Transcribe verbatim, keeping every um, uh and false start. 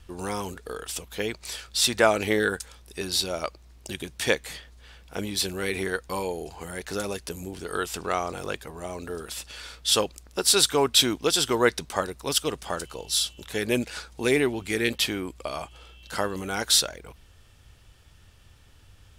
round earth. Okay, see down here is uh, you could pick. I'm using right here O, all right, because I like to move the earth around. I like a round earth. So let's just go to let's just go right to particle. Let's go to particles. Okay, and then later we'll get into uh, carbon monoxide.